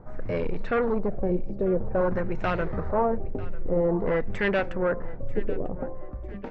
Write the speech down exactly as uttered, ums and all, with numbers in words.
a totally different string of code that we thought of before, and it turned out to work super well.